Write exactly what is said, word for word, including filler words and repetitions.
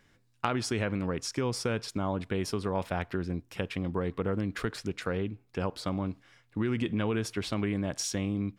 Obviously, having the right skill sets, knowledge base, those are all factors in catching a break. But are there any tricks of the trade to help someone to really get noticed, or somebody in that same